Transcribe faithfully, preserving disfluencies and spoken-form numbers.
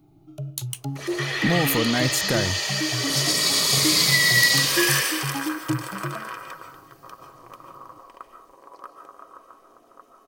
More for Night Sky.